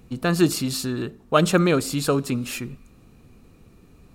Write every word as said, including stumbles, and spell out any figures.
但是其实完全没有吸收进去。